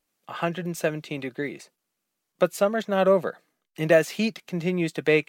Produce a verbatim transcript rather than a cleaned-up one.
one hundred seventeen degrees. But summer's not over, and as heat continues to bake